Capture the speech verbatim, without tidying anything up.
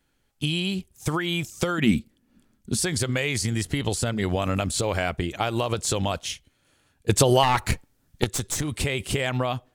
E three thirty. This thing's amazing. These people sent me one, and I'm so happy. I love it so much. It's a lock. It's a two K camera.